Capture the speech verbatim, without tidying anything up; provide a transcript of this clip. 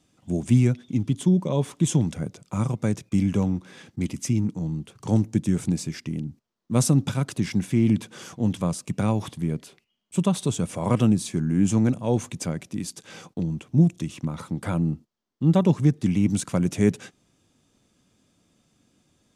wo wir in Bezug auf Gesundheit, Arbeit, Bildung, Medizin und Grundbedürfnisse stehen, was an Praktischen fehlt und was gebraucht wird, sodass das Erfordernis für Lösungen aufgezeigt ist und mutig machen kann. Dadurch wird die Lebensqualität